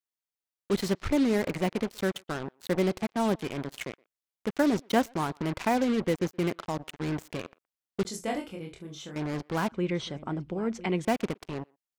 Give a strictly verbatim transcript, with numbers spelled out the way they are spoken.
which is a premier executive search firm serving the technology industry. The firm has just launched an entirely new business unit called Dreamscape, which is dedicated to ensuring there is Black leadership on the boards and executive team